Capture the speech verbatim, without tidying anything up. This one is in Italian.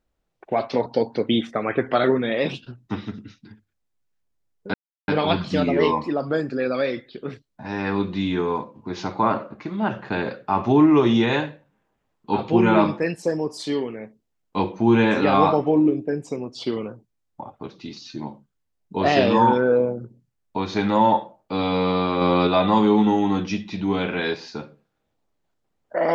quattro otto otto pista, ma che paragone è? Eh, Una macchina da oddio, vecchio, la Bentley da vecchio. eh, oddio, questa qua, che marca è? Apollo I E? Oppure Apollo la, intensa emozione. oppure Si chiama proprio la, Apollo intensa emozione. ah, fortissimo, o se Eh, no, eh, o se no, eh, la nove uno uno G T due R S.